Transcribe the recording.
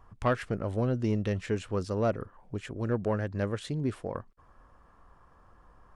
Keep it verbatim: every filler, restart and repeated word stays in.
Parchment of one of the indentures was a letter, which Winterbourne had never seen before.